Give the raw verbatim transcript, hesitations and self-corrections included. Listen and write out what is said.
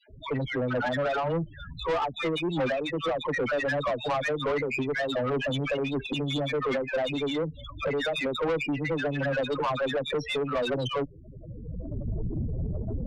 लगाने वाला हूँ। तो आपको यदि मोबाइल पे जो आपको डेटा देना है तो आपको वहाँ पे दो ओटीपी फाइल डाउनलोड करनी पड़ेगी, उसकी लिंक यहाँ पे प्रोवाइड करा दी गई है। और एक आप लेकर वो पीसी से जम करना चाहते हो तो वहाँ पर आपको सेव ब्राउजर इंस्टॉल